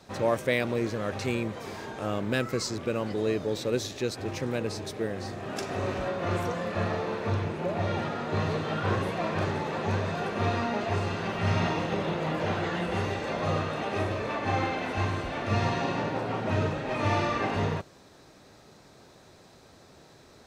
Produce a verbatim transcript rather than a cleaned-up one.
To our families and our team, um, Memphis has been unbelievable, so this is just a tremendous experience.